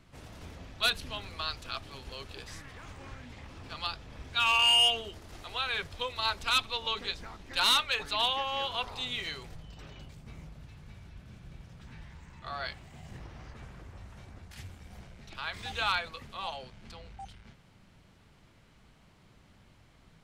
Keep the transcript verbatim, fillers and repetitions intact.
Let's put him on top of the locust. Come on. No! I wanted to put him on top of the locust. Dom, it's all up to you. Alright. Time to die. Oh, don't.